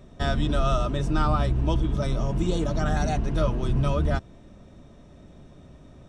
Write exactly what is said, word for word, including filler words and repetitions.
Have, you know, uh, I mean, it's not like most people say, oh, V eight, I gotta have that to go. Well, no, it got